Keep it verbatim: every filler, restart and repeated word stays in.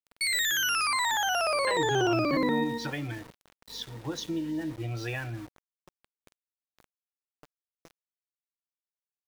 Anda n tɣiman seg wasmi llan d imeẓyanen.